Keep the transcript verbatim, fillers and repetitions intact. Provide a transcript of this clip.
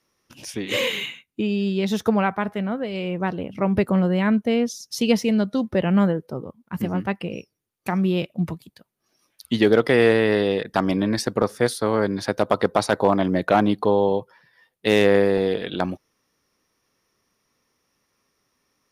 Sí. Y eso es como la parte, ¿no? De, vale, rompe con lo de antes, sigue siendo tú, pero no del todo. Hace uh-huh. falta que cambie un poquito. Y yo creo que también en ese proceso, en esa etapa que pasa con el mecánico, eh, la mujer